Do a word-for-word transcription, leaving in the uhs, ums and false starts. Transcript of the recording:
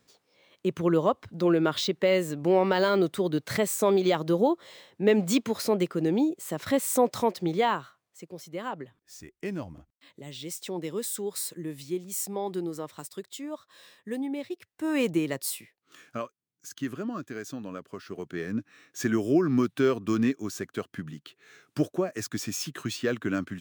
Et pour l'Europe, dont le marché pèse bon an mal an autour de mille trois cents milliards d'euros, même dix pour cent d'économie, ça ferait cent trente milliards. C'est considérable. C'est énorme. La gestion des ressources, le vieillissement de nos infrastructures, le numérique peut aider là-dessus. Alors, ce qui est vraiment intéressant dans l'approche européenne, c'est le rôle moteur donné au secteur public. Pourquoi est-ce que c'est si crucial que l'impulsion